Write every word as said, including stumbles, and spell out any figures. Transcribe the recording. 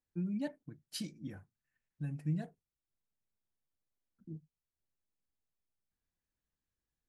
Thứ nhất của chị à? Lần thứ nhất.